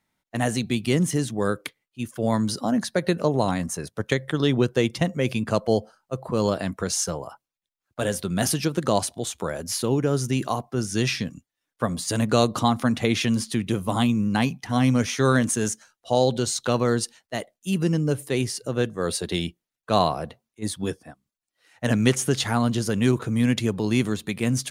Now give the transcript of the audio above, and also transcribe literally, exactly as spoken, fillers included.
And as he begins his work, he forms unexpected alliances, particularly with a tent-making couple, Aquila and Priscilla. But as the message of the gospel spreads, so does the opposition. From synagogue confrontations to divine nighttime assurances, Paul discovers that even in the face of adversity, God is with him. And amidst the challenges, a new community of believers begins to